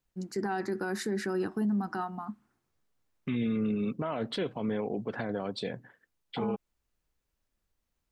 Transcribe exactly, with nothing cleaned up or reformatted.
你知道这个税收也会那么高吗？嗯，那这方面我不太了解。哦，